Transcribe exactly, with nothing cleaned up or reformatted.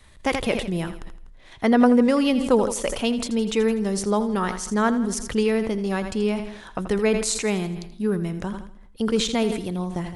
That kept me up, and among the million thoughts that came to me during those long nights, none was clearer than the idea of the Red Strand, you remember, English Navy and all that.